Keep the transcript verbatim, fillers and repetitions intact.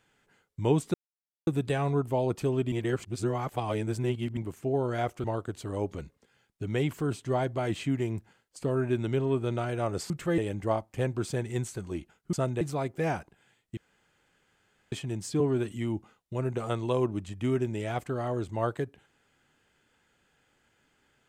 Most of the downward volatility in airspace are off high in this evening before or after markets are open. The May first drive-by shooting started in the middle of the night on a trade and dropped ten percent instantly. Sundays like that. If in silver that you wanted to unload, would you do it in the after-hours market?